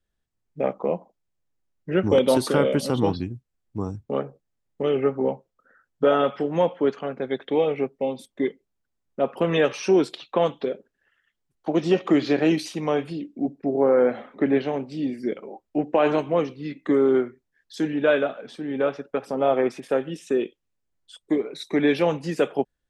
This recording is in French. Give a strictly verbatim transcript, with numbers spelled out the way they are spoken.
D'accord. Je Ouais, vois, ce donc, serait un euh, peu en ça mon sens, but. Ouais. ouais, ouais, je vois. Ben, pour moi, pour être honnête avec toi, je pense que la première chose qui compte pour dire que j'ai réussi ma vie ou pour euh, que les gens disent, ou par exemple, moi, je dis que celui-là, là, celui-là, cette personne-là a réussi sa vie, c'est ce que, ce que les gens disent à propos.